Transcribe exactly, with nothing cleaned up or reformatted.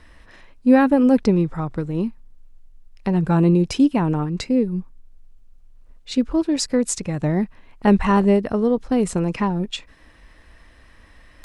You haven't looked at me properly. And I've got a new tea gown on, too. She pulled her skirts together and patted a little place on the couch.